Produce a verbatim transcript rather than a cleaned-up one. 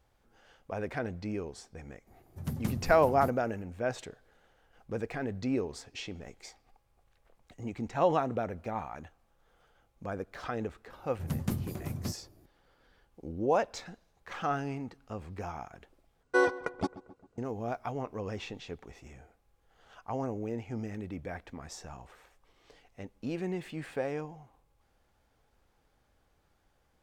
by the kind of deals they make. You can tell a lot about an investor by the kind of deals she makes. And you can tell a lot about a God by the kind of covenant he makes. What kind of God? You know what? I want relationship with you. I want to win humanity back to myself. And even if you fail,